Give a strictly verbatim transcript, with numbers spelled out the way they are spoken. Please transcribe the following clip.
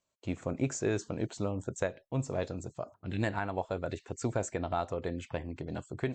die von X ist, von Y, für Z und so weiter und so fort. Und in einer Woche werde ich per Zufallsgenerator den entsprechenden Gewinner verkünden.